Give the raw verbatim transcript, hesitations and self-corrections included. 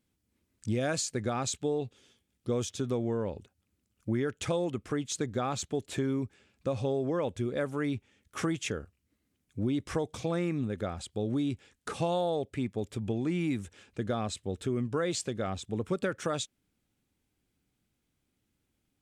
Yes, the gospel goes to the world. We are told to preach the gospel to the whole world, to every creature. We proclaim the gospel. We call people to believe the gospel, to embrace the gospel, to put their trust